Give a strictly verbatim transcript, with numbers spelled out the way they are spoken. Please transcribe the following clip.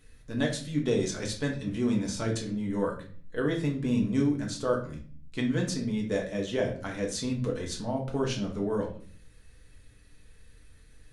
The next few days I spent in viewing the sights of New York, everything being new and startling, convincing me that as yet I had seen but a small portion of the world.